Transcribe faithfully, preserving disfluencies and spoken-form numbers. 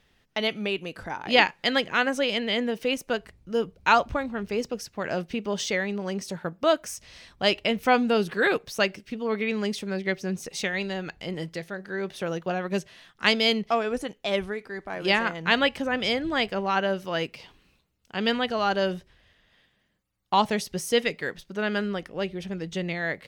And it made me cry. Yeah. And like, honestly, in, in the Facebook, the outpouring from Facebook support of people sharing the links to her books, like, and from those groups, like people were getting links from those groups and sharing them in a different groups or like whatever. Cause I'm in. Oh, it was in every group I was yeah, in. I'm like, cause I'm in like a lot of like, I'm in like a lot of author specific groups, but then I'm in like, like you were talking the generic